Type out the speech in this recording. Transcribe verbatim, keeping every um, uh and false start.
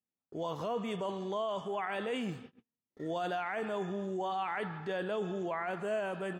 وغضب الله عليه ولعنه وأعد له عذابا